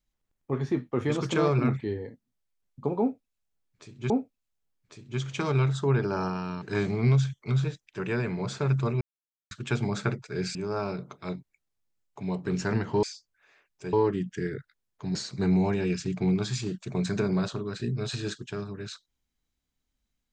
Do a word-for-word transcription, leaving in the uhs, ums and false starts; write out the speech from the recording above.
Porque sí, Yo he prefiero más que escuchado nada como hablar, que... ¿Cómo, cómo? sí, yo, ¿Cómo? sí, yo he escuchado hablar sobre la, eh, no sé, no sé, teoría de Mozart o algo. Escuchas Mozart, es, ayuda a, como a pensar mejor, te ayuda y te, como es memoria y así, como no sé si te concentras más o algo así, no sé si has escuchado sobre eso.